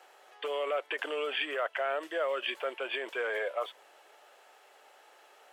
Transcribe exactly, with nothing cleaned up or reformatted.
La tecnologia cambia, oggi tanta gente